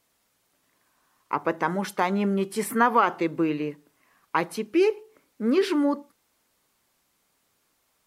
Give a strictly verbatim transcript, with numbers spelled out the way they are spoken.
А потому что они мне тесноваты были, а теперь не жмут.